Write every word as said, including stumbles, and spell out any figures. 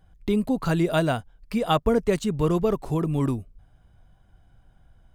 टिंकू खाली आला की आपण त्याची बरोबर खोड मोडू.